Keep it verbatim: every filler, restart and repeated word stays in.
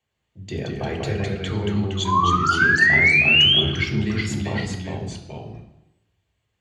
Der weitere Turm symbolisiert einen mythologischen Lebensbaum.